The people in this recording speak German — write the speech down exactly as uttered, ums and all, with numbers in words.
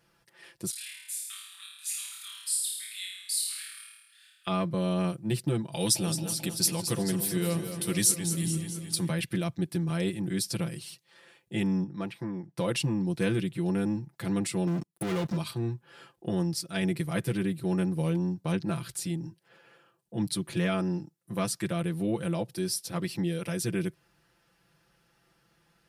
Das Aber nicht nur im Ausland gibt es Lockerungen für Touristen, wie zum Beispiel ab Mitte Mai in Österreich. In manchen deutschen Modellregionen kann man schon Urlaub machen und einige weitere Regionen wollen bald nachziehen. Um zu klären, was gerade wo erlaubt ist, habe ich mir Reiseredakteur